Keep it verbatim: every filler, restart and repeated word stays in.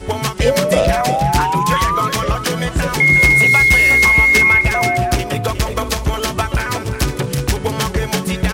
Wọ́n máa bí mi ti dáhùn, àlùjọ yẹn gangan lọ́dún mi dáhùn. Tí bá pè é, ọmọ bí máa dáhùn, èmi gangan gangan lọ bá dáhùn. Gbogbo ọmọ bí mo ti dáhùn.